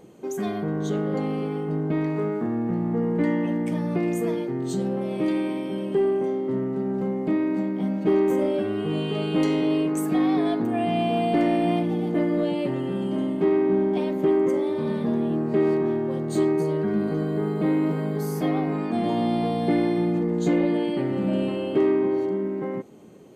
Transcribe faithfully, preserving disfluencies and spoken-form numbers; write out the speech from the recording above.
It's naturally. It comes naturally, and it takes my breath away every time. What you do so naturally.